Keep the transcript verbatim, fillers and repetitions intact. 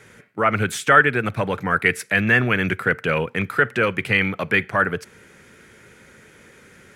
Robinhood started in the public markets and then went into crypto, and crypto became a big part of its